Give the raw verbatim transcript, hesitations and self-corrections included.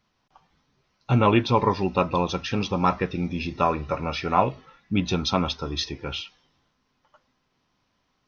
Analitza el resultat de les accions de màrqueting digital internacional mitjançant estadístiques.